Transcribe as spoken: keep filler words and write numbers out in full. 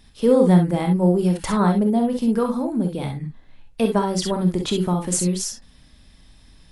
"Kill them then while we have time, and then we can go home again," advised one of the chief officers.